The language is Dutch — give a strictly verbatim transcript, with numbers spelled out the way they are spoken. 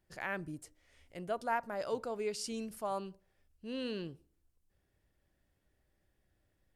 aanbiedt. En dat laat mij ook alweer zien van... Hmm,